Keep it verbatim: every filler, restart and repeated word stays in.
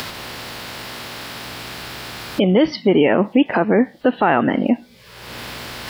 In this video, we cover the File menu.